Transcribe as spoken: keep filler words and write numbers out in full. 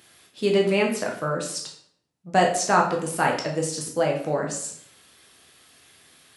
He had advanced at first, but stopped at the sight of this display of force.